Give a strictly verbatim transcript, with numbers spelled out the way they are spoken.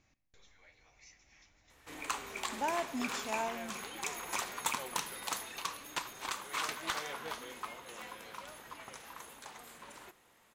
Да, отмечаю.